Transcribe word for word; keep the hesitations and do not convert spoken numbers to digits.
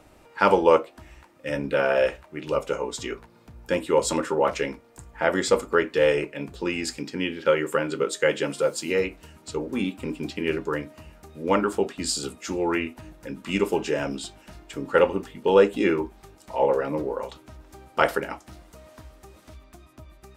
have a look, and uh, we'd love to host you. Thank you all so much for watching. Have yourself a great day, and please continue to tell your friends about sky gems dot c a so we can continue to bring wonderful pieces of jewelry and beautiful gems to incredible people like you all around the world. Bye for now.